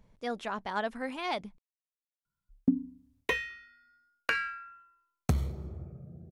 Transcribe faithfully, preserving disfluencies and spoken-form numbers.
They'll drop out of her head.